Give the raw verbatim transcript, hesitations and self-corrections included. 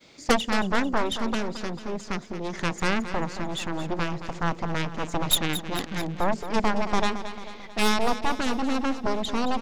سه‌شنبه با ایشان در رودخانه‌های ساحلی خزر، خراسان شمالی و ارتفاعات مرکزی و شرقی انباز ادامه دارد و نقطه بعدی ما وقت با ایشان